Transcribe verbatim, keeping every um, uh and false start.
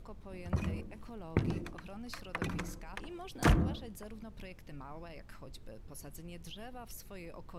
pojętej ekologii, ochrony środowiska i można zgłaszać zarówno projekty małe, jak choćby posadzenie drzewa w swojej okolicy,